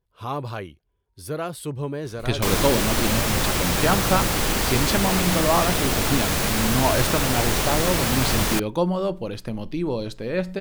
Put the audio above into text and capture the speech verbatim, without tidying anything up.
हाँ भाई, ज़रा subuh में ज़रा que sobre todo no tiene mucha confianza, si en ese momento lo hagas y dices, mira, no, esto no me ha gustado, no me he sentido cómodo por este motivo, este, este,